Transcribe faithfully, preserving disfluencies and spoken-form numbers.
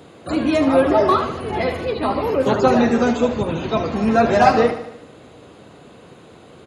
Diyemiyorum ama evet, inşallah olur. Sosyal medyadan çok konuştuk ama ünlüler genelde